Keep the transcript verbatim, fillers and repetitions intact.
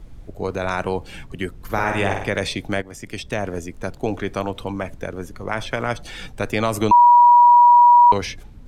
oldaláról, hogy ők várják, keresik, megveszik és tervezik, tehát konkrétan otthon megtervezik a vásárlást. Tehát én azt gondolom,